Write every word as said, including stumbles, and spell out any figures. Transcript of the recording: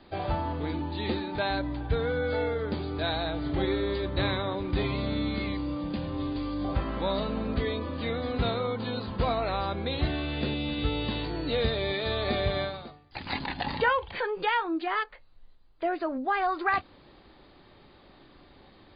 Quenches that thirst that's way down deep. One drink, you'll know just what I mean, yeah. Don't come down, Jack. There's a wild rat